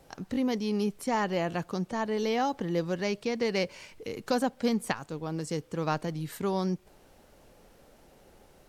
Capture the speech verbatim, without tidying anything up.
Prima di iniziare a raccontare le opere, le vorrei chiedere eh, cosa ha pensato quando si è trovata di fronte